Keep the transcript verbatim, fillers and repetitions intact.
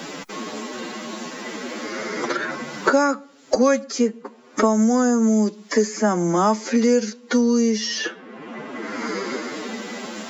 Как, котик, по-моему, ты сама флиртуешь.